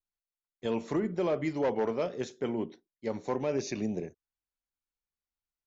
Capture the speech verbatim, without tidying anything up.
El fruit de la vídua borda és pelut i amb forma de cilindre.